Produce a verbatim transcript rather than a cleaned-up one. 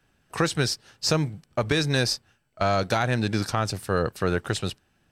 Christmas, some a business uh, got him to do the concert for, for their Christmas